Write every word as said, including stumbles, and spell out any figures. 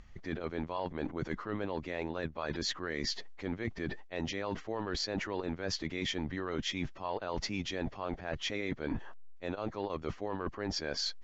of involvement with a criminal gang led by disgraced, convicted, and jailed former Central Investigation Bureau Chief Paul Lt. Gen Pongpat Chayapan, an uncle of the former princess.